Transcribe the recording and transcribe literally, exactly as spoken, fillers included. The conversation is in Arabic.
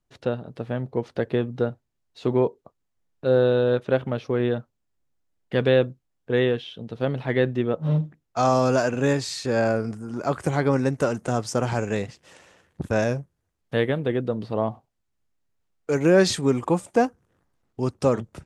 كفتة، انت فاهم، كفتة، كبدة، سجق، آه فراخ مشوية، كباب، ريش، انت فاهم الحاجات دي بقى. مم. اه لا الريش آه، اكتر حاجة من اللي انت قلتها بصراحة الريش. فاهم. هي جامدة جدا بصراحة. الريش والكفتة والطرب.